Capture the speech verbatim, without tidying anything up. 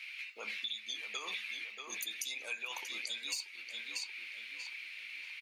L'idée alors était-il alors utiliser utiliser utiliser